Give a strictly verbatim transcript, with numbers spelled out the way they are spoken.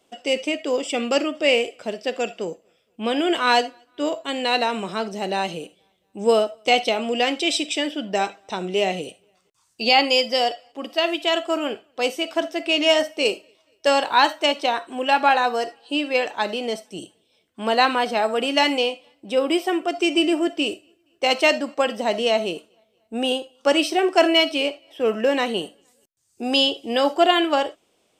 तेथे तो शंभर रुपये खर्च करतो. म्हणून आज तो अन्नाला महाग झाला आहे व त्याच्या मुलांचे शिक्षण सुद्धा थांबले आहे. याने जर पुढचा विचार करून पैसे खर्च केले असते तर आज त्याच्या मुलाबाळावर ही वेळ आली नसती. मला माझ्या वडिलांनी जेवढी संपत्ती दिली होती त्याच्या दुप्पट झाली आहे. मी परिश्रम करण्याचे सोडलो नाही. मी नोकरांवर